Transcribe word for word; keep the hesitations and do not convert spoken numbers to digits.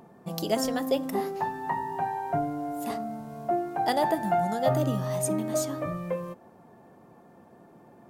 な気がしませんか？さあ、あなたの物語を始めましょう。